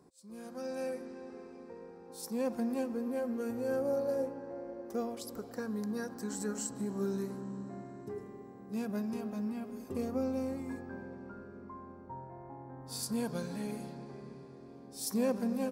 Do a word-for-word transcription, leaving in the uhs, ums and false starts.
С неба лей, с неба, неба, неба, неба лей. Дождь, пока меня ты ждешь, не болей. Небо, небо, небо, небо лей. С неба лей, с неба, неба.